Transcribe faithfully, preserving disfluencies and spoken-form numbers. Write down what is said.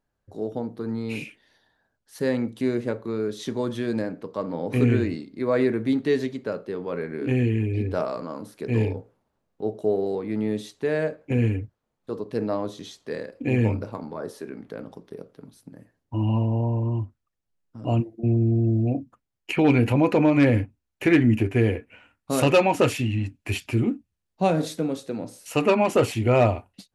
こう本当にせんきゅうひゃくよんじゅう、ごじゅうねんとかの古えい、いわゆるヴィンテージギターって呼ばれえるギタえーなんですけえど、をこう輸入して、えええちょっと手直しして日本でええ販売するみたいなことやってますね。ああ、あのはい。ー今日ね、たまたまね、テレビ見てて、はい。さだまさしって知ってる？はい、してます、してます。さだまさしが、